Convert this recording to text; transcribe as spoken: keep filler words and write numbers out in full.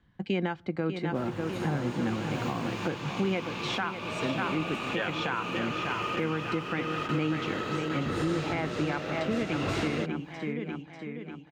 lucky enough to go to, uh, to go to, I don't even know what they call it, but we had shops and we would pick a shop and there were different majors and we had the opportunity to, to, to, to